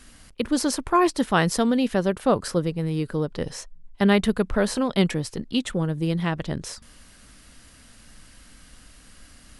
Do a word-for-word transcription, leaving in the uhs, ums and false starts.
It was a surprise to find so many feathered folks living in the eucalyptus, and I took a personal interest in each one of the inhabitants.